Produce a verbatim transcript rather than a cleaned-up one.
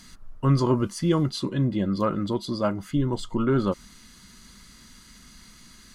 Unsere Beziehungen zu Indien sollten sozusagen viel muskulöser.